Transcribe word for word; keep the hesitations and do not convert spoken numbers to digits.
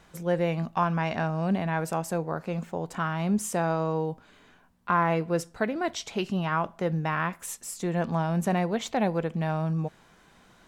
living on my own and I was also working full time. So I was pretty much taking out the max student loans, and I wish that I would have known more.